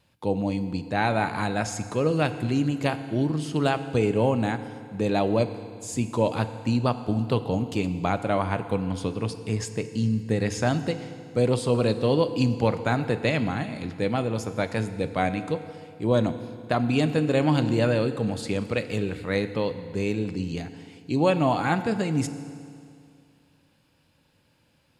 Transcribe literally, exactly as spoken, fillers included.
como invitada a la psicóloga clínica Úrsula Perona de la web psicoactiva punto com, quien va a trabajar con nosotros este interesante, pero sobre todo importante tema, ¿eh? el tema de los ataques de pánico. Y bueno, también tendremos el día de hoy, como siempre, el reto del día. Y bueno, antes de iniciar